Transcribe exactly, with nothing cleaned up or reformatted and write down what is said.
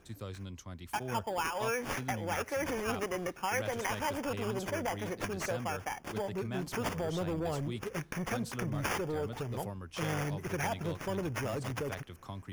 two thousand twenty-four. A couple hours at Rikers and even in the cars. I mean, I hesitate to even say that because it seems so far-fetched. Well, first of all, number one, contempt can be civil or criminal, and if it happens in front of a judge, the judge